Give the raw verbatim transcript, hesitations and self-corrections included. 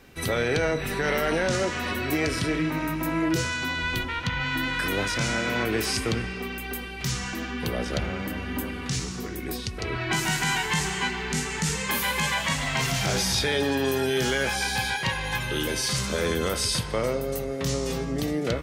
Стоят, хранят незримо глаза листой, глаза листой. Осенний лес, листой воспоминания.